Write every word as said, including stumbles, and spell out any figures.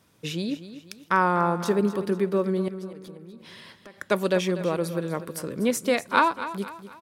a dřevěný potrubí bylo vyměněno, tak ta voda, že byla rozvedena po celém městě a díky